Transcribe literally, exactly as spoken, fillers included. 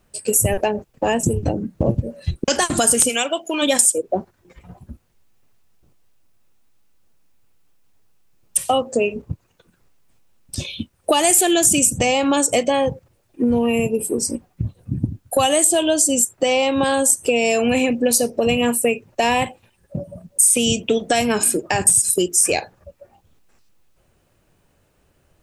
que sea tan fácil tampoco. No tan fácil, sino algo que uno ya sepa. Ok. ¿Cuáles son los sistemas? Esta no es difícil. ¿Cuáles son los sistemas que, un ejemplo, se pueden afectar si tú estás en asfixia?